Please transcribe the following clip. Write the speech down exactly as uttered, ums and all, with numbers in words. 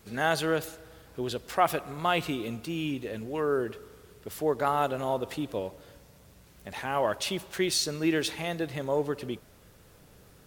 of Nazareth, who was a prophet mighty in deed and word before God and all the people, and how our chief priests and leaders handed him over to be